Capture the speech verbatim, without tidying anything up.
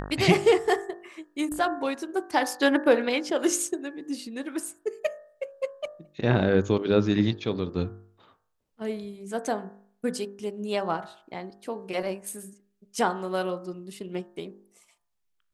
Bir de insan boyutunda ters dönüp ölmeye çalıştığını bir düşünür müsün? Ya evet, o biraz ilginç olurdu. Ay zaten böcekler niye var? Yani çok gereksiz canlılar olduğunu düşünmekteyim.